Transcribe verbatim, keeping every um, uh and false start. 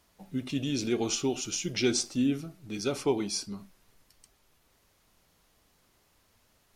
utilise les ressources suggestives des aphorismes.